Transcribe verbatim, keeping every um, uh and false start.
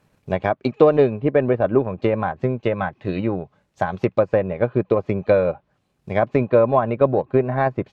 นะครับอีกตัวหนึ่งที่เป็นบริษัทลูกของ J-Mart ซึ่ง J-Mart ถืออยู่ สามสิบเปอร์เซ็นต์ เนี่ยก็คือตัวซิงเกอร์นะครับซิงเกอร์เมื่อวานนี้ก็บวกขึ้นห้าสิบ